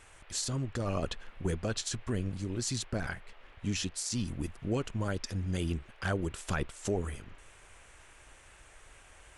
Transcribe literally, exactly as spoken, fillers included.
If some god were but to bring Ulysses back, you should see with what might and main I would fight for him.